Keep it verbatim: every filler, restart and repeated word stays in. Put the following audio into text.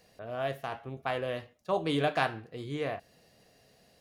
เอ้ยสัตว์มึงไปเลยโชคดีแล้วกันไอ้เหี้ย